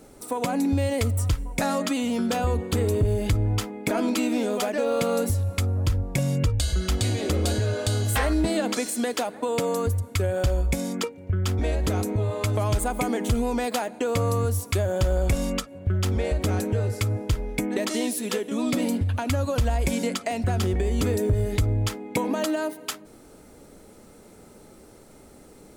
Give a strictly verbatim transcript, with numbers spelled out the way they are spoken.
For one minute, I'll be in bed, okay. Come give me overdose. Give me overdose. Send me your pics, make a post, girl. Make a post. Bounce off from me true, make a dose, girl. Make a dose. The things you they do me, I no go lie, it they enter me, baby. Oh my love.